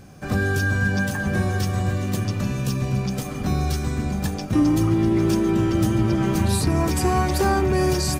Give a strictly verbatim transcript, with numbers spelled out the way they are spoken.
Sometimes I miss